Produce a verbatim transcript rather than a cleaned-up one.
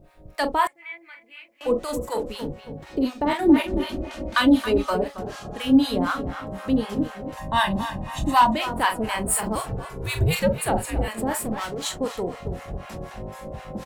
तपासण्यांमध्ये otoscopy, tympanometry आणि vapour, रिनिया, Bing आणि Schwabach चाचण्यांसह विभेदक चाचण्यांचा समावेश होतो.